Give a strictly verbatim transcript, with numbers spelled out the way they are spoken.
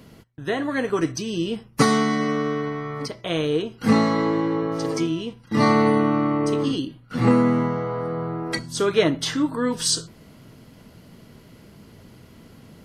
Then we're going to go to D, to A, to D, to E. So again, two groups